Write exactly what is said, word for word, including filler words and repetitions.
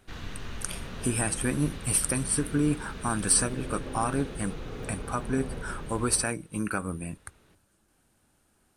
He has written extensively on the subject of audit and public oversight in government.